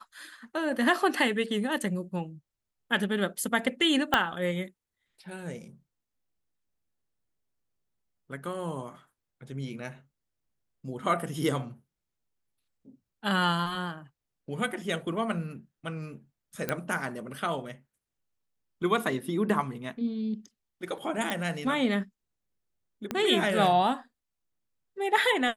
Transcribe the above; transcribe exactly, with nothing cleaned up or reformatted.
เออแต่ถ้าคนไทยไปกินก็อาจจะงงๆอาจจะเป็นแบบสปาเกตตี้หรือเปล่าอะไรอย่างเงี้ยใช่แล้วก็อาจจะมีอีกนะหมูทอดกระเทียมอ่าหมูทอดกระเทียมคุณว่ามันมันใส่น้ำตาลเนี่ยมันเข้าไหมหรือว่าใส่ซีอิ๊วดำอย่างเงี้ยอืมหรือก็พอได้นะอันนี้ไม่เนาะนะหรือไม่อีกเหรอไม่ได้เลยไม่ได้นะ